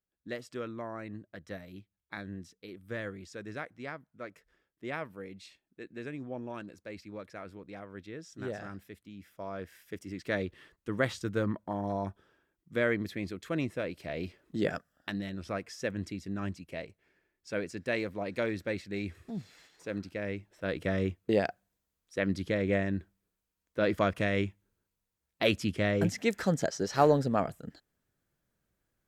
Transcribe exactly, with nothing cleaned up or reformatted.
let's do a line a day, and it varies. So there's the av- like the average, there's only one line that's basically works out as what the average is, and that's yeah. around fifty-five, fifty-six K. The rest of them are varying between sort of twenty and thirty K. Yeah. And then it's like seventy to ninety K. So it's a day of like, goes basically seventy K, thirty K. Yeah. seventy K again, thirty-five K, eighty K. And to give context to this, how long's a marathon?